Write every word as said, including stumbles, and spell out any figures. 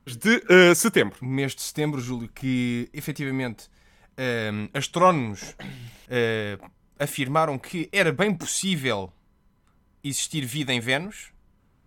de uh, setembro. Mês de setembro, Júlio, que efetivamente uh, astrónomos uh, afirmaram que era bem possível existir vida em Vênus.